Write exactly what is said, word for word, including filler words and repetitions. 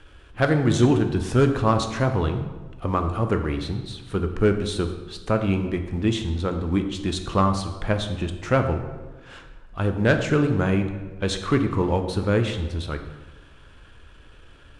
Having resorted to third-class travelling, among other reasons, for the purpose of studying the conditions under which this class of passengers travel, I have naturally made as critical observations as I